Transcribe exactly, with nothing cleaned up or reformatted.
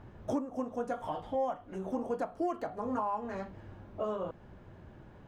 คุณคุณควรจะขอโทษหรือคุณควรจะพูดกับน้องๆนะเออ